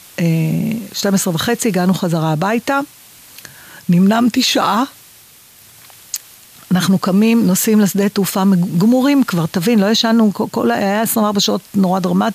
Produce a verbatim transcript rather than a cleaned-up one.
שתים עשרה וחצי, הגענו חזרה הביתה, נמנמתי שעה, אנחנו קמים, נוסעים לשדה תעופה גמורים כבר, תבין, לא ישנו, כל היה עשרים וארבע שעות נורא דרמטי,